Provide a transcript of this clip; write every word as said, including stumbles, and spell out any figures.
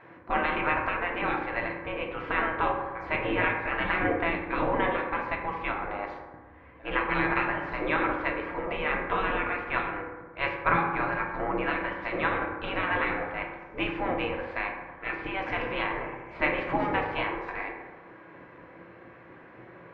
Con la libertad de Dios y del Espíritu Santo seguía hacia adelante aún en las persecuciones. Y la palabra del Señor se difundía en toda la región. Es propio de la comunidad del Señor ir adelante, difundirse. Así es el bien, se difunde siempre.